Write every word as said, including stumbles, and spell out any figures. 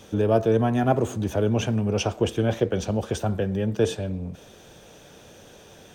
el debate de mañana profundizaremos en numerosas cuestiones que pensamos que están pendientes en